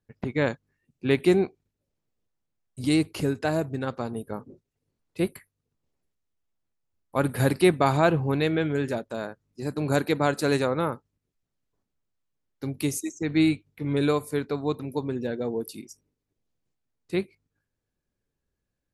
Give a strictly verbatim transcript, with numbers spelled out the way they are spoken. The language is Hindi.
ठीक है, लेकिन ये खिलता है बिना पानी का। ठीक। और घर के बाहर होने में मिल जाता है, जैसे तुम घर के बाहर चले जाओ ना, तुम किसी से भी मिलो फिर तो वो तुमको मिल जाएगा वो चीज। ठीक।